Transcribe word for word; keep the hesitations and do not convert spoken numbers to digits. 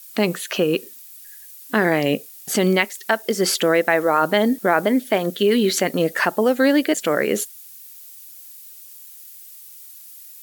Thanks, Kate. All right. So next up is a story by Robin. Robin, thank you. You sent me a couple of really good stories.